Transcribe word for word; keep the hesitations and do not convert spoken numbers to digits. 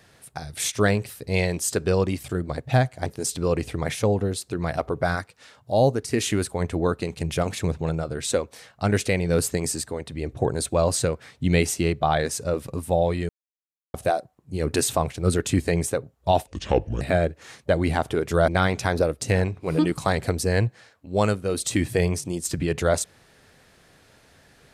I have strength and stability through my pec. I have the stability through my shoulders, through my upper back. All the tissue is going to work in conjunction with one another. So understanding those things is going to be important as well. So you may see a bias of, of volume, of that, you know, dysfunction. Those are two things that off the top of my head that we have to address. Nine times out of ten, when a new client comes in, one of those two things needs to be addressed.